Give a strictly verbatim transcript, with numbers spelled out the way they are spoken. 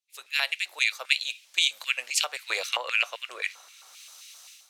ฝึกงานนี่ไปคุยกับเขาไหมอีกผู้หญิงคนหนึ่งที่ชอบไปคุยกับเขาเออแล้วเขาก็ดูเอ็น